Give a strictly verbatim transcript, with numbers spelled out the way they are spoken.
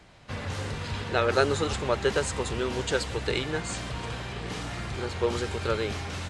La verdad nosotros como atletas consumimos muchas proteínas, las podemos encontrar en